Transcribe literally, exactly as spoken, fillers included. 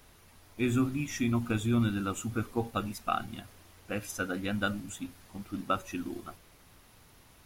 Esordisce in occasione della Supercoppa di Spagna, persa dagli andalusi contro il Barcellona.